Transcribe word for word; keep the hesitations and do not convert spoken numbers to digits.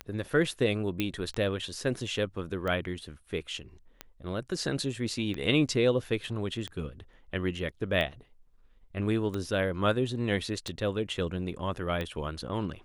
then the first thing will be to establish a censorship of the writers of fiction, and let the censors receive any tale of fiction which is good, and reject the bad. And we will desire mothers and nurses to tell their children the authorized ones only.